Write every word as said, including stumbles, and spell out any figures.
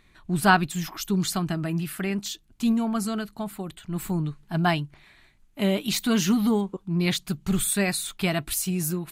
Os hábitos e os costumes são também diferentes. Tinham uma zona de conforto, no fundo, a mãe. Uh, isto ajudou neste processo que era preciso